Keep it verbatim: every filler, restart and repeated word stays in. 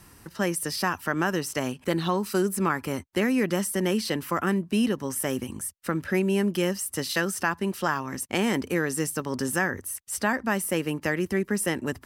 place to shop for Mother's Day than Whole Foods Market. They're your destination for unbeatable savings, from premium gifts to show-stopping flowers and irresistible desserts. Start by saving thirty-three percent with